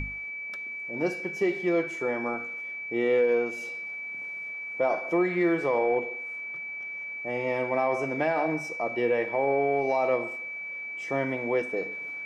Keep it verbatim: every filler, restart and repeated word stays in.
And this particular trimmer is about three years old. And when I was in the mountains, I did a whole lot of trimming with it.